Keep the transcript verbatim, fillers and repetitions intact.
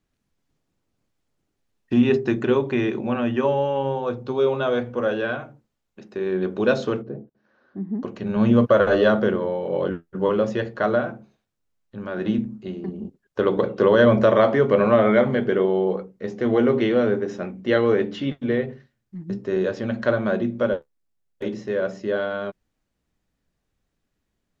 Sí, este, creo que, bueno, yo estuve una vez por allá, este, de pura suerte, Ujú, porque no iba para allá, pero el vuelo hacía escala en Madrid ujú, y te lo, cu- te lo voy a contar rápido para no alargarme, pero este vuelo que iba desde Santiago de Chile, ujú. este, hacía una escala en Madrid para irse hacia